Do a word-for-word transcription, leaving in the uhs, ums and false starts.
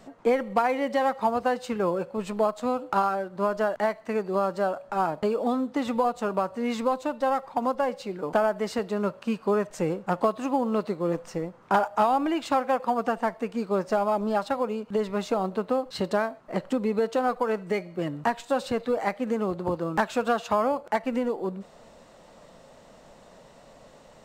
এর বাইরে যারা ক্ষমতায় ছিল একুশ বছর আর দু হাজার এক থেকে দু হাজার আট এই উনত্রিশ বছর বা ত্রিশ বছর যারা ক্ষমতায় ছিল তারা দেশের জন্য কি করেছে আর কতটুকু উন্নতি করেছে, আর আওয়ামী লীগ সরকার ক্ষমতায় থাকতে কি করেছে, আমি আশা করি দেশবাসী অন্তত সেটা একটু বিবেচনা করে দেখবেন। একশোটা সেতু একই দিনে উদ্বোধন, একশোটা সড়ক একই দিনে